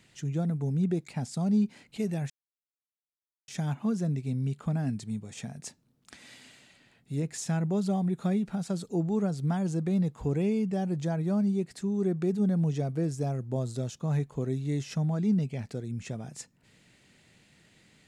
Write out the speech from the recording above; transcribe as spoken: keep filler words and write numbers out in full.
جویان بومی به کسانی که در شهرها زندگی می‌کنند میباشد. یک سرباز آمریکایی پس از عبور از مرز بین کره در جریان یک تور بدون مجوز در بازداشتگاه کره شمالی نگهداری می‌شود.